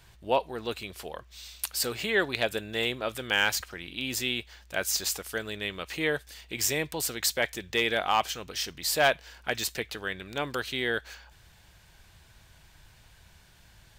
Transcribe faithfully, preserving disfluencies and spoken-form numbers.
what we're looking for. So here we have the name of the mask, pretty easy. That's just the friendly name up here. Examples of expected data, optional but should be set. I just picked a random number here.